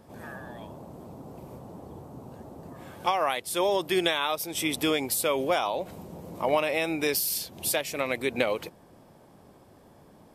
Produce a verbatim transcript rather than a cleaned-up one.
Alright, so what we'll do now, since she's doing so well, I want to end this session on a good note.